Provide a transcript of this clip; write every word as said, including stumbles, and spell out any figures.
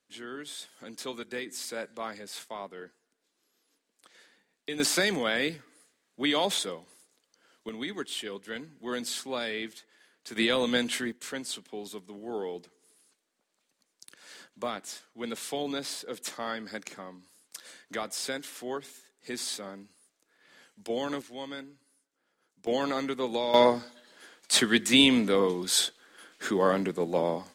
Jurors until the date set by his Father. In the same way, we also, when we were children, were enslaved to the elementary principles of the world. But when the fullness of time had come, God sent forth his Son, born of woman, born under the law, to redeem those who are under the law,